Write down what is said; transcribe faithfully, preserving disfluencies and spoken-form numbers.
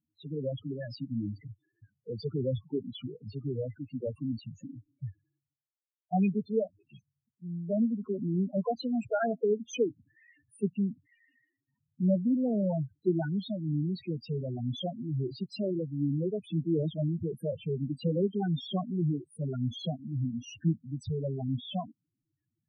så kan det være, at skulle være at se de mennesker. Så kan det være, at skulle gå en tur. Så kan det være, at skulle kigge op på min telefon. Og men det bliver vanvittigt god mening. Og jeg kan godt tænke mig at spørge jer begge to, fordi når vi laver det langsomme menneske og taler langsommelighed, så taler vi jo netop, som du også var inde på før, Torben, vi taler ikke langsommelighed for langsomlighedens skyld. Vi taler langsom